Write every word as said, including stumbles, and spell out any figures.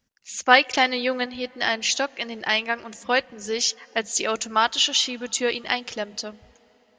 Zwei kleine Jungen hielten einen Stock in den Eingang und freuten sich, als die automatische Schiebetür ihn einklemmte.